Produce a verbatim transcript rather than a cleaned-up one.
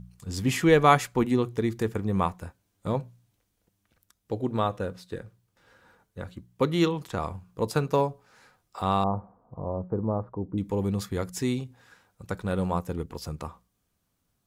zvyšuje váš podíl, který v té firmě máte. Jo? Pokud máte prostě nějaký podíl, třeba procento, a firma skoupí polovinu svých akcí, tak najednou máte dvě procenta.